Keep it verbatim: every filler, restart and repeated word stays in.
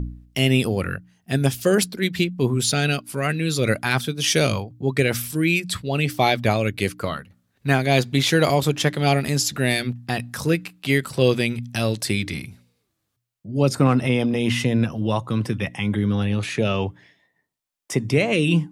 any order. And the first three people who sign up for our newsletter after the show will get a free twenty-five dollars gift card. Now, guys, be sure to also check them out on Instagram at Click Gear Clothing L T D. What's going on, A M Nation? Welcome to the Angry Millennial Show. Today,